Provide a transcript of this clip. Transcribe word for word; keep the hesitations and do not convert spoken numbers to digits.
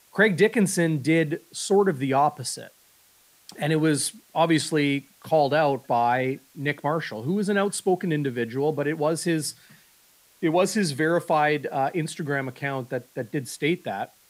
Craig Dickinson did sort of the opposite. And it was obviously called out by Nick Marshall, who was an outspoken individual, but it was his, it was his verified uh, Instagram account that, that did state that.